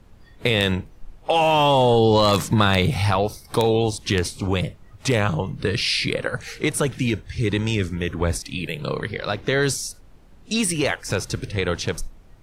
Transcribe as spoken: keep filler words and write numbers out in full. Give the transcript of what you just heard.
and all of my health goals just went down the shitter. It's like the epitome of Midwest eating over here. Like, there's easy access to potato chips